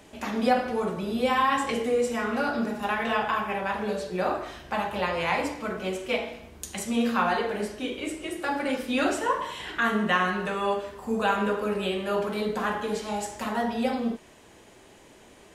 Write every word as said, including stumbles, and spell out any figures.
Cambia por días, estoy deseando empezar a, gra a grabar los vlogs para que la veáis, porque es que es mi hija, ¿vale? Pero es que, es que está preciosa andando, jugando, corriendo por el parque, o sea, es cada día un...